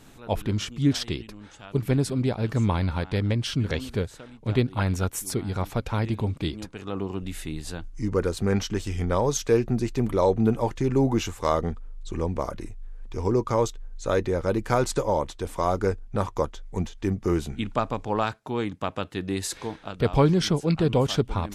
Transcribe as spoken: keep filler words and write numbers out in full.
auf dem Spiel steht und wenn es um die Allgemeinheit der Menschenrechte und den Einsatz zu ihrer Verteidigung geht. Über das Menschliche hinaus stellten sich dem Glaubenden auch theologische Fragen, so Lombardi. Der Holocaust sei der radikalste Ort der Frage nach Gott und dem Bösen. Der polnische und der deutsche Papst